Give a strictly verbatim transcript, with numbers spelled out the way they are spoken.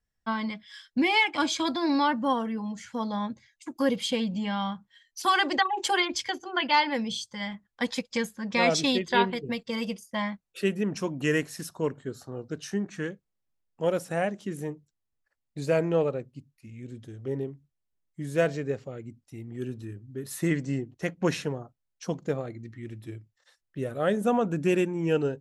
Yani. Meğer ki aşağıdan onlar bağırıyormuş falan. Çok garip şeydi ya. Sonra bir daha hiç oraya çıkasım da gelmemişti açıkçası. Ya bir Gerçeği şey itiraf diyeyim mi? etmek gerekirse. Bir şey diyeyim mi? Çok gereksiz korkuyorsun orada. Çünkü orası herkesin düzenli olarak gittiği, yürüdüğü, benim yüzlerce defa gittiğim, yürüdüğüm, ve sevdiğim, tek başıma çok defa gidip yürüdüğüm bir yer. Aynı zamanda derenin yanı.